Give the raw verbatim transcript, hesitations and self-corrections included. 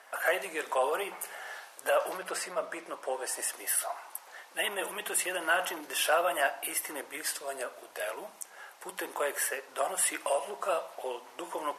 Heidegger govori da umjetnost ima bitno povijesni smisao. Naime, umjetnost je jedan način dešavanja istine bivstvovanja u delu, putem kojeg se donosi odluka o duhovnom